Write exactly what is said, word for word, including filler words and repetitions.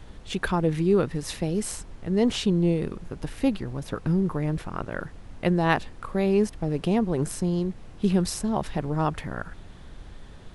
She caught a view of his face, and then she knew that the figure was her own grandfather, and that, crazed by the gambling scene, he himself had robbed her.